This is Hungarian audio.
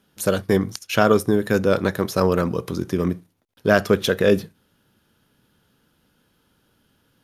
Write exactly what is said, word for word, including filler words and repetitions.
szeretném sározni őket, de nekem számomra nem volt pozitív, amit lehet, hogy csak egy.